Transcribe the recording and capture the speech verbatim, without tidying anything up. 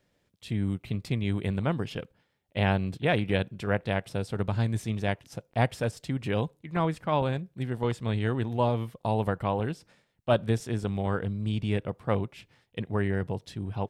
to continue in the membership. And yeah, you get direct access, sort of behind the scenes access to Jill. You can always call in, leave your voicemail here. We love all of our callers, but this is a more immediate approach in, where you're able to help